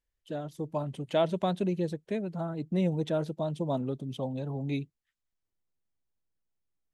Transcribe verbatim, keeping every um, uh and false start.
चार सौ पाँच सौ, चार सौ पाँच सौ नहीं कह सकते बट हाँ इतने ही होंगे, चार सौ पाँच सौ मान लो तुम, सौ यार होंगी।